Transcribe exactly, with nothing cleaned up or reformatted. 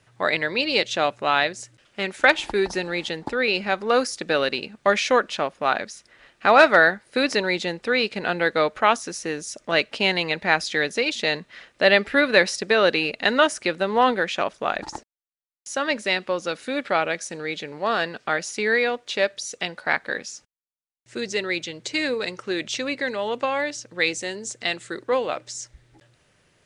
or intermediate shelf lives, and fresh foods in Region three have low stability, or short shelf lives. However, foods in Region three can undergo processes like canning and pasteurization that improve their stability and thus give them longer shelf lives. Some examples of food products in Region one are cereal, chips, and crackers. Foods in Region two include chewy granola bars, raisins, and fruit roll-ups.